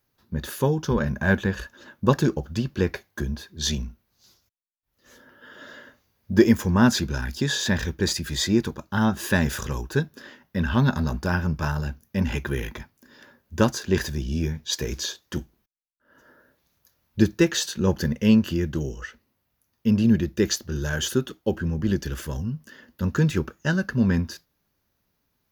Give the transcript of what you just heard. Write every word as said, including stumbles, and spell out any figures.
met foto en uitleg wat u op die plek kunt zien. De informatieblaadjes zijn geplastificeerd op A vijf grootte en hangen aan lantaarnpalen en hekwerken. Dat lichten we hier steeds toe. De tekst loopt in één keer door. Indien u de tekst beluistert op uw mobiele telefoon, dan kunt u op elk moment